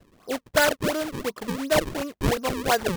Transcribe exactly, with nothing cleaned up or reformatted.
उपकार करून सुखविंदर सिंग एल्बम वाजव